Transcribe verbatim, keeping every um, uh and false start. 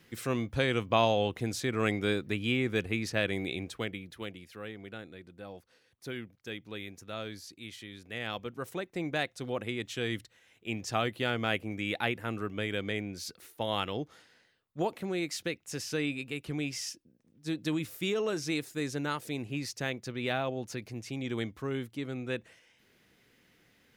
from Peter Bol, considering the, the year that he's had in, in twenty twenty-three, and we don't need to delve too deeply into those issues now, but reflecting back to what he achieved in Tokyo, making the eight hundred metre men's final, what can we expect to see? Can we do, do we feel as if there's enough in his tank to be able to continue to improve, given that